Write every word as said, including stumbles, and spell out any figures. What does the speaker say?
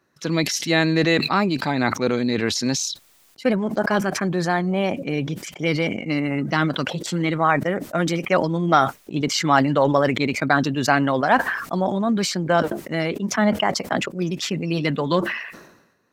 Arttırmak isteyenlere hangi kaynakları önerirsiniz? Şöyle, mutlaka zaten düzenli, eee, gittikleri, eee, dermatolog hekimleri vardır. Öncelikle onunla iletişim hâlinde olmaları gerekiyor bence düzenli olarak ama onun dışında, eee, internet gerçekten çok bilgi kirliliğiyle dolu.